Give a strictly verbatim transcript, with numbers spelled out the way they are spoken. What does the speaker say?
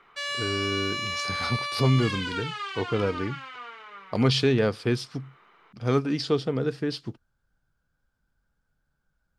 Ee, Instagram kullanmıyordum bile. O kadar değil. Ama şey ya Facebook herhalde ilk sosyal medya Facebook.